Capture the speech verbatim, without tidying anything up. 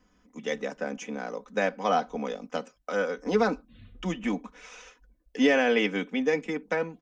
úgy egyáltalán csinálok, de halál komolyan. Tehát uh, nyilván tudjuk, jelenlévők mindenképpen,